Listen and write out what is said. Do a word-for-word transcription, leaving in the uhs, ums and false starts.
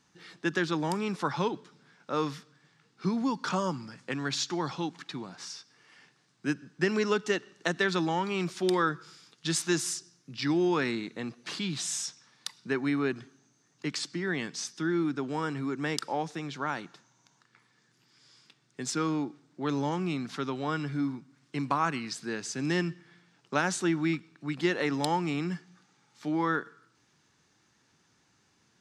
that there's a longing for hope of who will come and restore hope to us. Then we looked at, at there's a longing for just this joy and peace that we would experience through the one who would make all things right. And so we're longing for the one who embodies this. And then lastly, we, we get a longing for